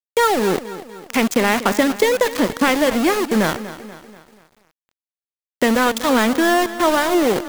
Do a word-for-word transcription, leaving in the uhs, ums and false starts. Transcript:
跳舞，看起来好像真的很快乐的样子呢。等到唱完歌、跳完舞，